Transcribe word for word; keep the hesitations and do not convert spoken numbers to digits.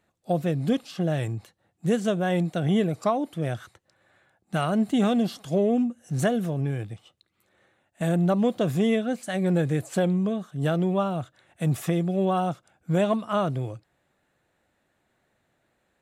Of in Deutschland dieser Winter hier kalt wird, dann die haben Strom selber nötig. Und dann muss der Virus in Dezember, Januar und Februar warm andoen.